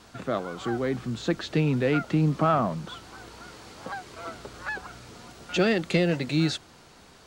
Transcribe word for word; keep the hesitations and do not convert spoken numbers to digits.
fellas who weighed from sixteen to eighteen pounds. Giant Canada geese